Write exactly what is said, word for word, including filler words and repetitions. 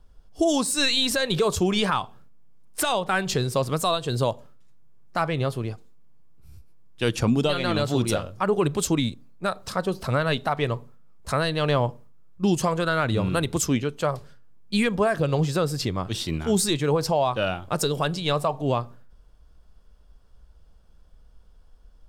护士、医生，你给我处理好，照单全收。什么照单全收？大便你要处理好，就全部都要给你们负责啊！如果你不处理，那他就躺在那里大便哦，躺在那里尿尿哦，褥疮就在那里哦。嗯、那你不处理就这样，医院不太可能容许这种事情嘛。不行啊，护士也觉得会臭啊，对啊，啊，整个环境也要照顾啊。